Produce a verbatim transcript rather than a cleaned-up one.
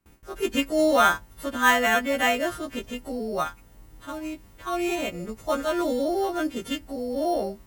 ก็ผิดที่กูอ่ะสุดท้ายแล้วใดๆก็คือผิดที่กูอ่ะเท่าที่เท่าที่เห็นทุกคนก็รู้ว่ามันผิดที่กู